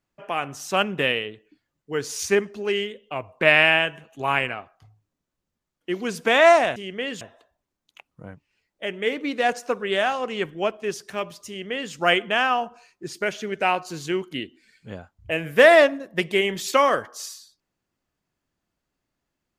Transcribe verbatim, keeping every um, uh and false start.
on Sunday was simply a bad lineup. It was bad. The team is right. And maybe that's the reality of what this Cubs team is right now, especially without Suzuki. Yeah. And then the game starts.